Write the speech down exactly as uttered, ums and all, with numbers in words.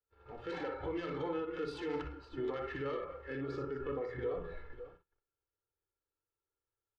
En fait, la première grande adaptation de Dracula, elle ne s'appelle pas Dracula.